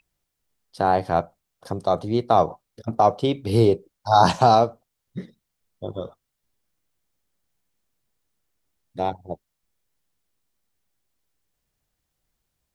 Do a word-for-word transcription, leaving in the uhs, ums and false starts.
ใช่ครับคำตอบที่พี่ตอบคำตอบที่ผิดครับได้ครับ